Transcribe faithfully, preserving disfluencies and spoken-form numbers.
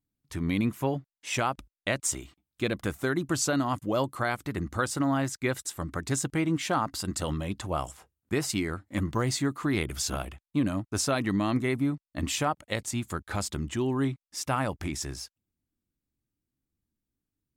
Too meaningful? Shop Etsy. Get up to thirty percent off well-crafted and personalized gifts from participating shops until May twelfth. This year, embrace your creative side. You know, the side your mom gave you. And shop Etsy for custom jewelry, style pieces,